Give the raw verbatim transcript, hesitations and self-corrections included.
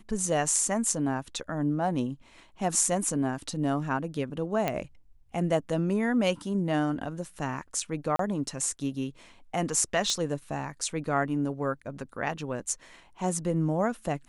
possess sense enough to earn money have sense enough to know how to give it away, and that the mere making known of the facts regarding Tuskegee, and especially the facts regarding the work of the graduates, has been more effective